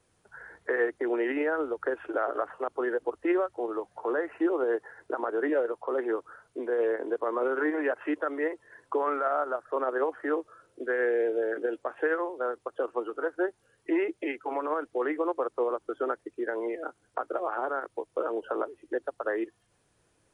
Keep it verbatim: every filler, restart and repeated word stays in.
eh, que unirían lo que es la, la zona polideportiva con los colegios, de la mayoría de los colegios de, de Palma del Río, y así también con la, la zona de ocio de, de, del paseo, del paseo Alfonso trece, y, y como no, el polígono para todas las personas que quieran ir a, a trabajar, a, pues puedan usar la bicicleta para ir